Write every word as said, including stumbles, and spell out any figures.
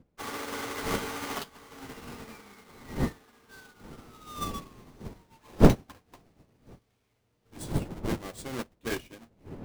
This is my center